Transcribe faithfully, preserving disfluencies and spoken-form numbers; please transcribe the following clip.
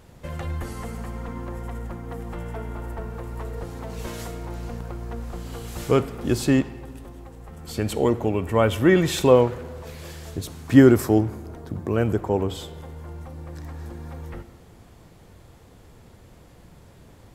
But you see, since oil color dries really slow, it's beautiful to blend the colors.